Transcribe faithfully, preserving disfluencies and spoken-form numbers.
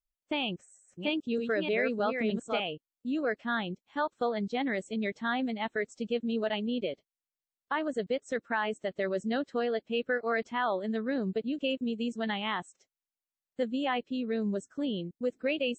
Thanks. Thank you for a very welcoming stay. You were kind, helpful and generous in your time and efforts to give me what I needed. I was a bit surprised that there was no toilet paper or a towel in the room, but you gave me these when I asked. The V I P room was clean, with grade A